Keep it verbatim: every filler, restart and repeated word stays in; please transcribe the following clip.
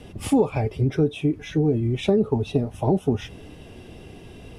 富海停车区是位于山口县防府市